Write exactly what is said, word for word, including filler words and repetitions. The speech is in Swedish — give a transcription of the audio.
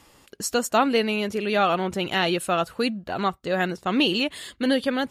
största anledningen till att göra någonting är ju för att skydda Natti och hennes familj. Men nu kan man inte